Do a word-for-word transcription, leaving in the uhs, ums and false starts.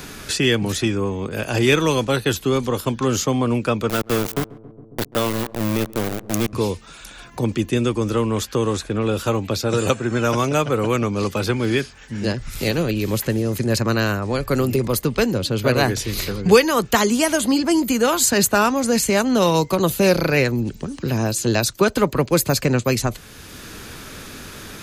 Sí, hemos ido. Ayer lo que pasa es que estuve, por ejemplo, en Soma en un campeonato de fútbol. Estaba un Nico, un Nico compitiendo contra unos toros que no le dejaron pasar de la primera manga, pero bueno, me lo pasé muy bien. Ya, bueno, y hemos tenido un fin de semana bueno, con un tiempo estupendo, eso es claro verdad. Que sí, claro que bueno, Thalía dos mil veintidós, estábamos deseando conocer eh, bueno, las, las cuatro propuestas que nos vais a hacer.